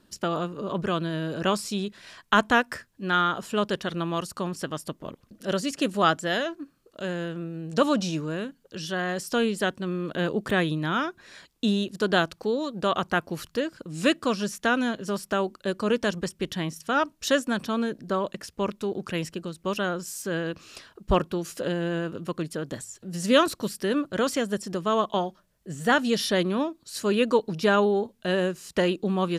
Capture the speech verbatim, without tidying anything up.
obrony Rosji atak na flotę czarnomorską w Sewastopolu. Rosyjskie władze dowodziły, że stoi za tym Ukraina i w dodatku do ataków tych wykorzystany został korytarz bezpieczeństwa przeznaczony do eksportu ukraińskiego zboża z portów w okolicy Odessy. W związku z tym Rosja zdecydowała o zawieszeniu swojego udziału w tej umowie